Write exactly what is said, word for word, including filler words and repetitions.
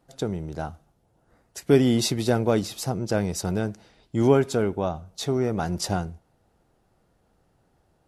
점입니다. 특별히 이십이 장과 이십삼 장에서는 유월절과 최후의 만찬,